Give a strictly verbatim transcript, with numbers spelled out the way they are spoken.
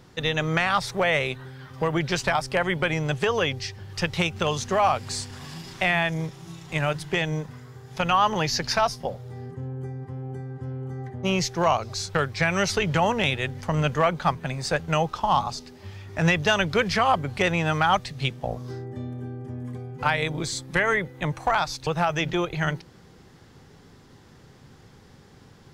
In a mass way, where we just ask everybody in the village to take those drugs. And, you know, it's been phenomenally successful. These drugs are generously donated from the drug companies at no cost, and they've done a good job of getting them out to people. I was very impressed with how they do it here in